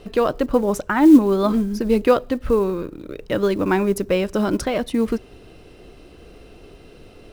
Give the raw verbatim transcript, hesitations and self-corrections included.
gjort det på vores egen måder. Mm. Så vi har gjort det på, jeg ved ikke, hvor mange vi er tilbage efterhånden, treogtyve